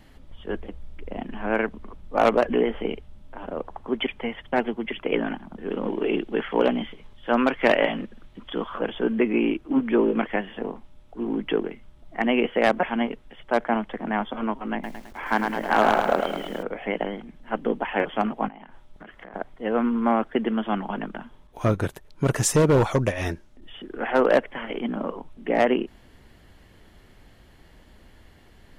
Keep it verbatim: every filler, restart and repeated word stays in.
soo tag habar walba dhalisay ku jirtay isbitaalka ku jirtay iyadana way way fuulaneysay soo marka intuu khar soo degay uu joogay markaas isagoo uu joogay aniga isaga baxnay isbitaalkan tagnay soo noqonay waxaan waxay hadduu baxay soo noqonaya marka iyadoo ma kadib ma soo noqoninba waa gartay marka seeba wax u dhaceen waxa uu egtahay inuu gaari